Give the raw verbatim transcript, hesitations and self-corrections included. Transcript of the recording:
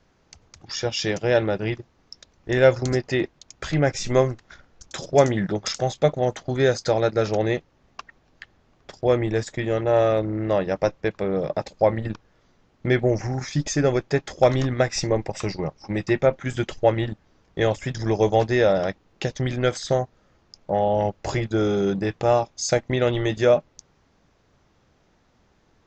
Vous cherchez Real Madrid. Et là, vous mettez prix maximum trois mille. Donc, je pense pas qu'on va en trouver à cette heure-là de la journée. trois mille. Est-ce qu'il y en a? Non, il n'y a pas de pep à trois mille. Mais bon, vous vous fixez dans votre tête trois mille maximum pour ce joueur. Vous mettez pas plus de trois mille. Et ensuite, vous le revendez à quatre mille neuf cents en prix de départ, cinq mille en immédiat.